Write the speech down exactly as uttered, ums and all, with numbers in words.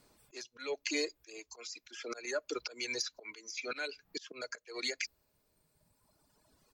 es bloque de constitucionalidad, pero también es convencional. Es una categoría que